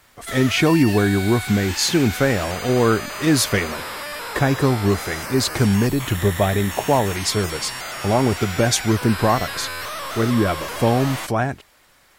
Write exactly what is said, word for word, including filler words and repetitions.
and show you where your roof may soon fail or is failing. Kaiko Roofing is committed to providing quality service along with the best roofing products. Whether you have a foam, flat,